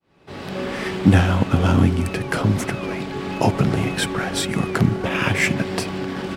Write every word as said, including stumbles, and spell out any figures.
now allowing you to comfortably, openly express your compassionate